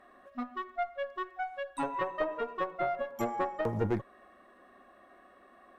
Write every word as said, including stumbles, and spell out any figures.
The big